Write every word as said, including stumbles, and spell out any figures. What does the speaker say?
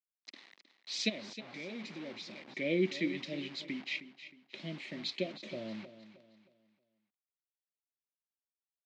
So, go to the website, go to intelligent speech conference dot com